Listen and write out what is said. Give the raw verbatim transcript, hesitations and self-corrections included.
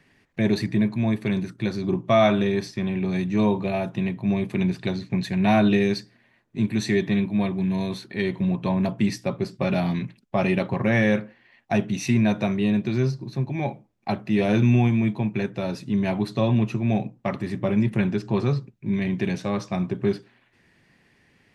pero sí tiene como diferentes clases grupales, tiene lo de yoga, tiene como diferentes clases funcionales, inclusive tienen como algunos, eh, como toda una pista pues para, para ir a correr, hay piscina también, entonces son como actividades muy, muy completas y me ha gustado mucho como participar en diferentes cosas, me interesa bastante pues